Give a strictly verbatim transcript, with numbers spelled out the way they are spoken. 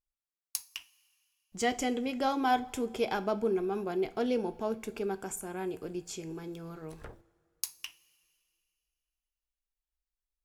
Jatend migao mar tuke Ababu Namwamba ne olimo paw tuke ma Kasarani odiechieng' manyoro.